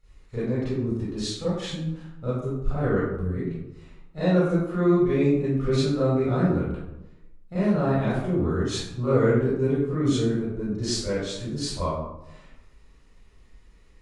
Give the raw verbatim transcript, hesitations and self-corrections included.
connected with the destruction of the pirate brig, and of the crew being imprisoned on the island, and I afterwards learned that a cruiser had been dispatched to the spot.